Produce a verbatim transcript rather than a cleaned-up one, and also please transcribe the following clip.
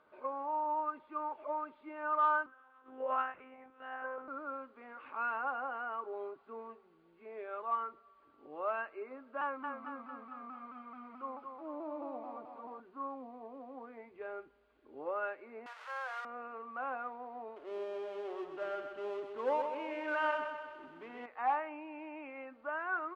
حشرت وإذا البحار سجرت وإذا النفوس زوجت وإذا الموءودة سئلت بأي ذنب